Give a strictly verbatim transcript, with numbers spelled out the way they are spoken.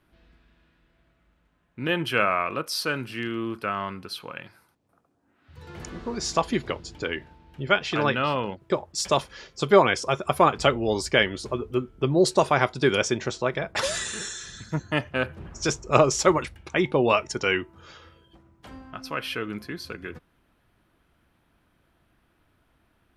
Ninja, let's send you down this way. Look at all this stuff you've got to do. You've actually like know. got stuff. To be honest, I, I find like Total Wars games, the, the more stuff I have to do, the less interest I get. It's just uh, so much paperwork to do. That's why Shogun two is so good.